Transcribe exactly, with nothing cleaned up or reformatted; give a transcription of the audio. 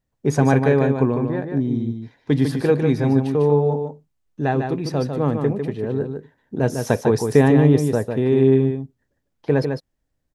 esa marca de Bancolombia y pues yo sé que la utiliza mucho, la ha utilizado últimamente mucho, ya la, la sacó este año y está que, que las